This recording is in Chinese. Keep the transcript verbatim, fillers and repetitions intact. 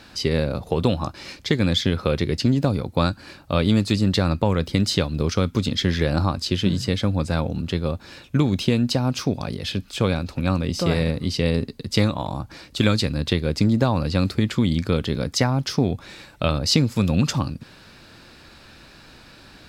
一些活动哈，这个呢是和这个京畿道有关。呃，因为最近这样的暴热天气啊，我们都说不仅是人哈，其实一切生活在我们这个露天家畜啊，也是受到同样的一些一些煎熬啊。据了解呢，这个京畿道呢将推出一个这个家畜呃幸福农场。